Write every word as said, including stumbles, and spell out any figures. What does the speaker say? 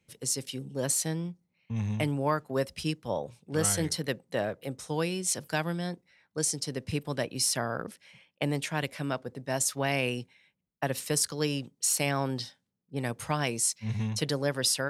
is if you listen mm-hmm. and work with people. Listen right. to the, the employees of government, listen to the people that you serve, and then try to come up with the best way at a fiscally sound, you know, price mm-hmm. to deliver service.